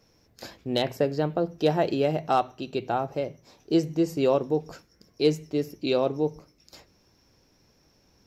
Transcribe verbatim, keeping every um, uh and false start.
Next example, क्या यह आपकी किताब है? Is this your book? Is this your book?